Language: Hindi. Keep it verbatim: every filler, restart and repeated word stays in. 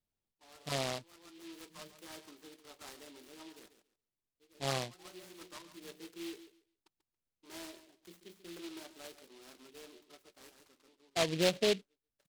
हाँ हाँ अब जैसे